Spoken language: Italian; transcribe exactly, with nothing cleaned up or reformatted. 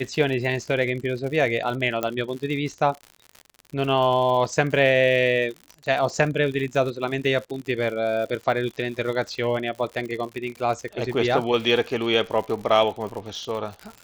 lezioni sia in storia che in filosofia che, almeno dal mio punto di vista, non ho sempre, cioè ho sempre utilizzato solamente gli appunti per, per fare tutte le interrogazioni, a volte anche i compiti in classe e E così questo via. vuol dire che lui è proprio bravo come professore.